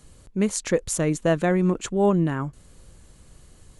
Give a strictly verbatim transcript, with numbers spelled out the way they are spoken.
Miss Tripp says they're very much worn now.